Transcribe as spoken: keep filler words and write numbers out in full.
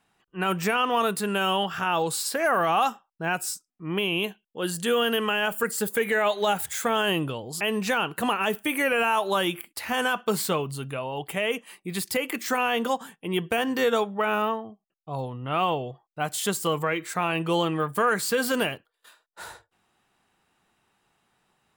Now, John wanted to know how Sarah, that's me, was doing in my efforts to figure out left triangles. And John, come on, I figured it out like ten episodes ago, okay? You just take a triangle and you bend it around. Oh no, that's just a right triangle in reverse, isn't it?